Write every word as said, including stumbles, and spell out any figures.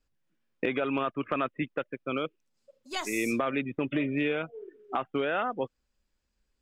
également à tout fanatique Tac cinq cent neuf. Yes. Et m'bavle dit son plaisir à soir parce